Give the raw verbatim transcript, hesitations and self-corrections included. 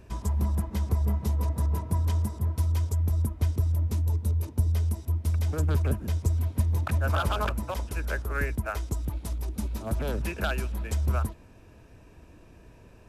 Tämä on toksista kuin riittää. Okei. Sisään justiin, hyvä.